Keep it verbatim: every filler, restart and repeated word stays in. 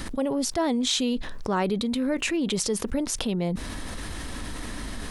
When it was done, she glided into her tree just as the prince came in.